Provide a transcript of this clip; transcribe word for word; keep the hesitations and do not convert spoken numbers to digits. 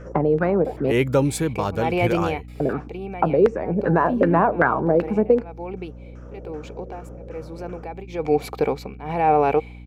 anyway, which makes एकदम से बादल घिर आए. Amazing in that in that realm, right? Because I think